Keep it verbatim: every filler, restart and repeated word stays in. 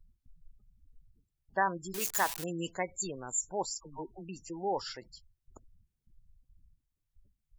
Там деликатный никотина, способы убить лошадь.